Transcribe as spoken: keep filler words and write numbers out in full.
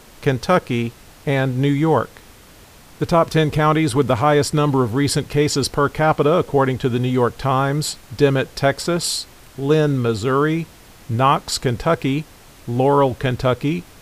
Kentucky, and New York. The top ten counties with the highest number of recent cases per capita, according to the New York Times: Dimmitt, Texas; Lynn, Missouri; Knox, Kentucky; Laurel, Kentucky;